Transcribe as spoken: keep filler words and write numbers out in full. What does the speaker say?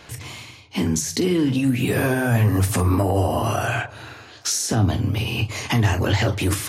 And still you yearn for more. Summon me, and I will help you